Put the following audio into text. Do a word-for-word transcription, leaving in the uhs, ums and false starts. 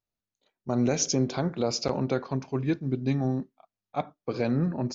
Man lässt den Tanklaster unter kontrollierten Bedingungen abbrennen und